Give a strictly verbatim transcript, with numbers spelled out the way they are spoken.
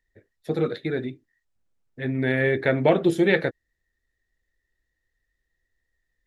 الفتره الاخيره دي، ان كان برضو سوريا كانت